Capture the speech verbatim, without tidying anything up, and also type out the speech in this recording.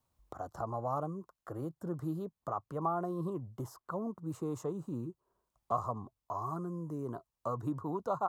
प्रथमवारं क्रेतृभिः प्राप्यमाणैः डिस्कौण्ट् विशेषैः अहम् आनन्देन अभिभूतः।